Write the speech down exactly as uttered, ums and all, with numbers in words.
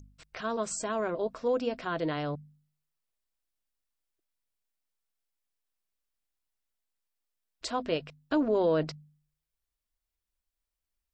Carlos Saura or Claudia Cardinale. Topic: Award.